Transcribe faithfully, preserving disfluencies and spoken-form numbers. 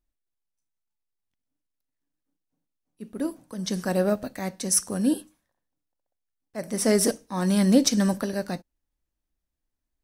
ఇప్పుడు కొంచెం కరివేపాకు యాడ్ చేసుకొని పెద్ద సైజు ఆనియన్ని చిన్న ముక్కలుగా కట్